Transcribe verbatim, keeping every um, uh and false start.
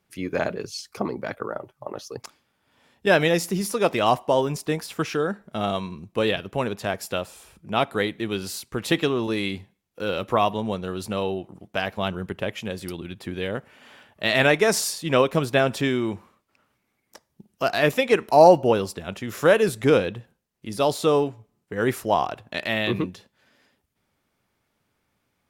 view that as coming back around, honestly. Yeah, I mean, I st- he's still got the off-ball instincts for sure. Um, but yeah, the point of attack stuff, not great. It was particularly a problem when there was no backline rim protection, as you alluded to there. And I guess, you know, it comes down to, I think it all boils down to Fred is good. He's also very flawed. And mm-hmm.